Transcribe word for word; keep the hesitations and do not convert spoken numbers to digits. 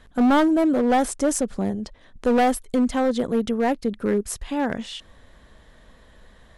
Among them, the less disciplined, the less intelligently directed groups perish.